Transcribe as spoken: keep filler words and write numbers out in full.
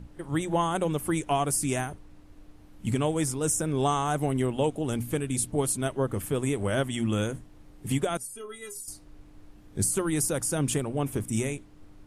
Rewind on the free Odyssey app. You can always listen live on your local Infinity Sports Network affiliate wherever you live. If you got Sirius, it's Sirius X M channel one fifty-eight.